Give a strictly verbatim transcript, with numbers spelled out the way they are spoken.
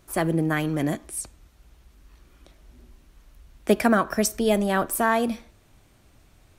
seven to nine minutes. They come out crispy on the outside